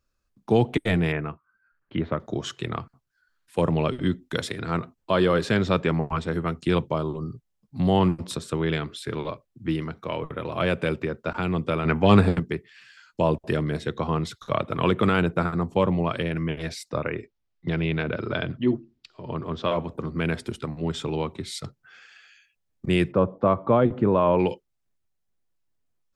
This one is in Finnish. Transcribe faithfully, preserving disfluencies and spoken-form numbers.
kokeneena kisakuskina Formula ykkösiin. Hän ajoi sensaatiomaisen hyvän kilpailun Monzassa Williamsilla viime kaudella. Ajateltiin, että hän on tällainen vanhempi valtiomies, joka hanskaa tämän. Oliko näin, että hän on Formula E:n mestari ja niin edelleen? On, on saavuttanut menestystä muissa luokissa. Niin tota, kaikilla on ollut